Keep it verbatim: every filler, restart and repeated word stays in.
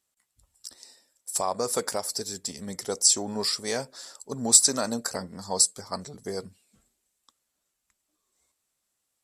Faber verkraftete die Emigration nur schwer und musste in einem Krankenhaus behandelt werden.